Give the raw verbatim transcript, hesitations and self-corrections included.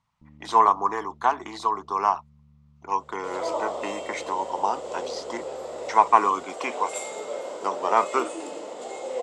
Ils ont la monnaie locale et ils ont le dollar. Donc, euh, c'est un pays que je te recommande à visiter. Tu vas pas le regretter, quoi. Donc, voilà un peu.